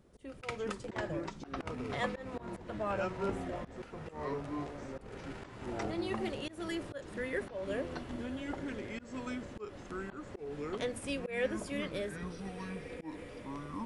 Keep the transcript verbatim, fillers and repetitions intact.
two folders together. And then once at the bottom. Then you can easily flip through your folder. Then you can easily flip through your folder. And see where the student is